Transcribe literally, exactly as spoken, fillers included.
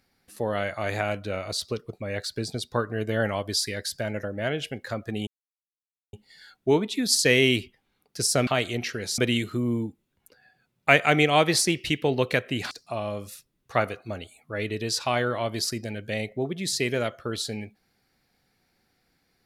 Before I, I had uh, a split with my ex-business partner there, and obviously I expanded our management company. What would you say to some high interest, somebody who, I, I mean, obviously people look at the of private money, right? It is higher, obviously, than a bank. What would you say to that person?